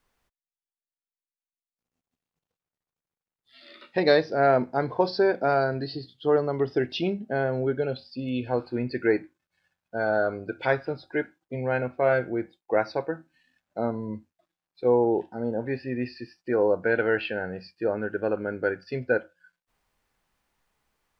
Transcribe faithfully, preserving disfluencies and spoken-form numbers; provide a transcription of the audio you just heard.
Hey guys, um, I'm Jose and this is tutorial number thirteen, and we're going to see how to integrate um, the Python script in Rhino five with Grasshopper. Um, so, I mean, obviously this is still a beta version and it's still under development, but it seems that